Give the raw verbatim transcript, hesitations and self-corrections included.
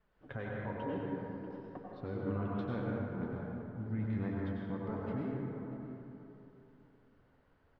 K positive. So when I turn, reconnect my battery,